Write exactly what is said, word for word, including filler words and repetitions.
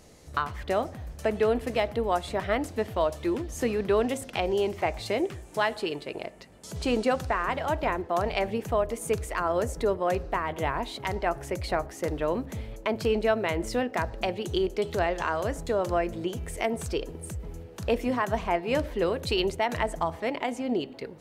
after, but don't forget to wash your hands before too, so you don't risk any infection while changing it. Change your pad or tampon every four to six hours to avoid pad rash and toxic shock syndrome, and change your menstrual cup every eight to twelve hours to avoid leaks and stains. If you have a heavier flow, change them as often as you need to.